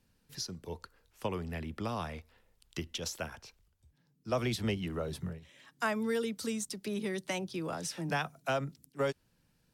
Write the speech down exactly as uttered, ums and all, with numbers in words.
magnificent book, Following Nellie Bly, did just that. Lovely to meet you, Rosemary. I'm really pleased to be here. Thank you, Oswin. Now, um, Rose...